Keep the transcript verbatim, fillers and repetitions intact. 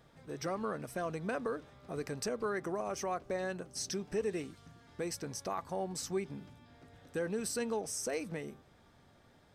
the drummer and a founding member of the contemporary garage rock band Stupidity, based in Stockholm, Sweden. Their new single, Save Me,